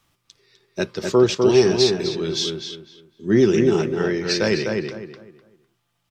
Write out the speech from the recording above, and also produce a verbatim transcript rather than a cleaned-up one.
At the, At first, the first glance, glance, it was, it was really not very exciting. exciting.